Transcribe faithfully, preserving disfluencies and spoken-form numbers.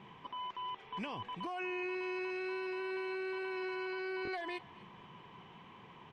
No, gol.